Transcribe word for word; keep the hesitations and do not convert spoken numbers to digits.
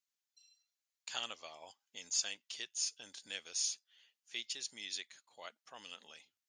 Carnival in Saint Kitts and Nevis features music quite prominently.